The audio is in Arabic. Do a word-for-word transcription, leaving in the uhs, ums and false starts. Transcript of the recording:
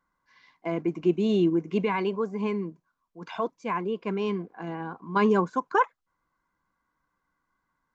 آه، بتجيبيه وتجيبي عليه جوز هند وتحطي عليه كمان آه، ميه وسكر.